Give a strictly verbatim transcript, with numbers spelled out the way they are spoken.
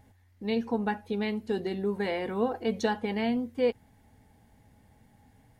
Nel combattimento dell'Uvero è già tenente